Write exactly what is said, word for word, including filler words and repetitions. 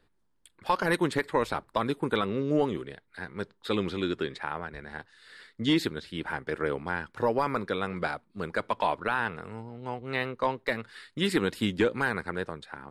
เพราะการที่คุณเช็คโทรศัพท์ตอนที่คุณกำลังง่วงอยู่เนี่ยนะฮะมันสลึมสลือตื่นเช้ามาเนี่ยนะฮะยี่สิบนาทีผ่านไปเร็วมากเพราะว่ามันกำลังแบบเหมือนกับประกอบร่างงองแงงกองแกงยี่สิบนาทีเยอะมากนะครับในตอนเช้า